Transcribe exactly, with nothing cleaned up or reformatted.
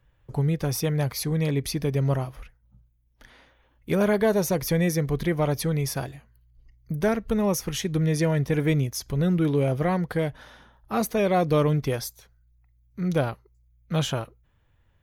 comită asemenea acțiune lipsită de moravuri. El era gata să acționeze împotriva rațiunii sale. Dar până la sfârșit Dumnezeu a intervenit, spunându-i lui Avram că asta era doar un test. Da, așa.